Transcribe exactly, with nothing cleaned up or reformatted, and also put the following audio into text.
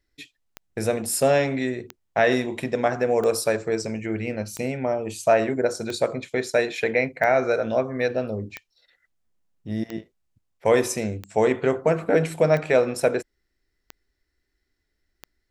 exame de sangue. Aí o que mais demorou a sair foi o exame de urina, assim, mas saiu, graças a Deus, só que a gente foi sair, chegar em casa, era nove e meia da noite. E foi assim, foi preocupante porque a gente ficou naquela, não sabia